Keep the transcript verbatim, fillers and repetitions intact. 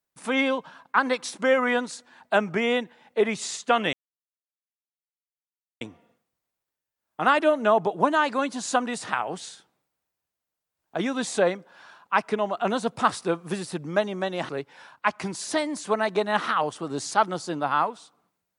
feel and experience and being, it is stunning. And I don't know, but when I go into somebody's house, are you the same? I can, almost, and as a pastor, visited many, many, I can sense when I get in a house where there's sadness in the house.